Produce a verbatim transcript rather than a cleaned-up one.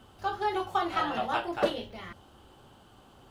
ก็เพื่อนทุกคนทำเหมือนว่ากูผิดอ่ะ